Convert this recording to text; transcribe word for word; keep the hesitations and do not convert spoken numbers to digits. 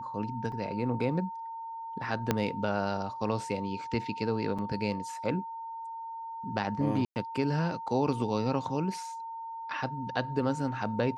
الخليط ده تعجنه جامد لحد ما يبقى خلاص يعني يختفي كده ويبقى متجانس حلو. بعدين اه. بيشكلها كور صغيرة خالص، حد قد مثلا حباية